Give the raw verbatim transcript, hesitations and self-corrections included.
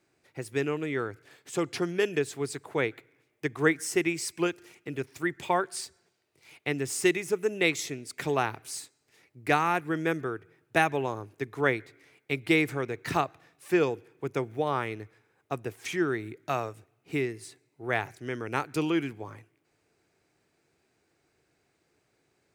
has been on the earth. So tremendous was the quake. The great city split into three parts, and the cities of the nations collapsed. God remembered Babylon the Great and gave her the cup filled with the wine of the fury of his wrath. Remember, not diluted wine.